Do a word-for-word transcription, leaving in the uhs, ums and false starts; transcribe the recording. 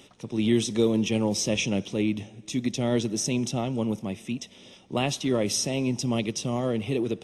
A couple of years ago in general session, I played two guitars at the same time, one with my feet. Last year, I sang into my guitar and hit it with a